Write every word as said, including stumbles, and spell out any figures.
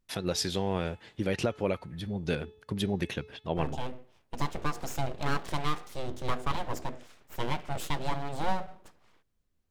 Fin de la saison, euh, il va être là pour la Coupe du Monde, euh, Coupe du Monde des clubs, Ok. normalement. Et toi, tu penses que c'est l'entraîneur qui, qui leur fallait? Parce que c'est vrai que Xabi Alonso,